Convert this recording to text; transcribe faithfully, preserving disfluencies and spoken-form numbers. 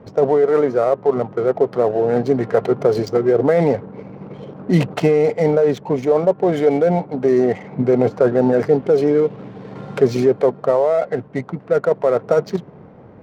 Esta fue realizada por la empresa Cotrafue y el Sindicato de Taxistas de Armenia, y que en la discusión la posición de, de, de nuestra gremial siempre ha sido que si se tocaba el pico y placa para taxis,